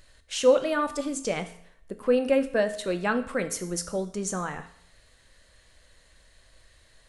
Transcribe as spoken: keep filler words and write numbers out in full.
Shortly after his death, the queen gave birth to a young prince who was called Desire.